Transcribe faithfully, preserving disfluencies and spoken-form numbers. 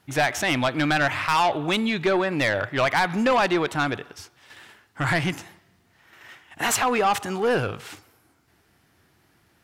Exact same. Like no matter how, when you go in there, you're like, I have no idea what time it is, right? And that's how we often live.